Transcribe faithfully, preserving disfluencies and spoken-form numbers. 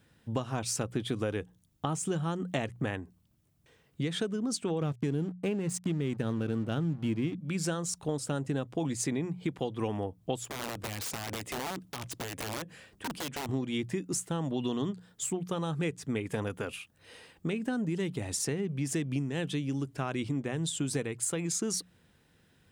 Bahar satıcıları. Aslıhan Erkmen. Yaşadığımız coğrafyanın en eski meydanlarından biri Bizans Konstantinopolis'inin hipodromu, Osmanlı Dersaadeti'nin at meydanı, Türkiye Cumhuriyeti İstanbul'unun Sultanahmet Meydanı'dır. Meydan dile gelse bize binlerce yıllık tarihinden süzerek sayısız